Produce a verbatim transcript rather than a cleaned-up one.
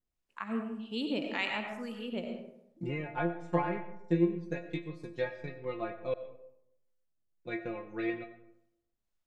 I hate it. I absolutely hate it. Yeah, I've tried things that people suggested were like, oh, like a random